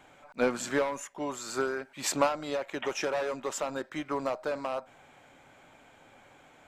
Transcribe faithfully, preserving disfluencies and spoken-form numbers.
w związku z pismami, jakie docierają do sanepidu na temat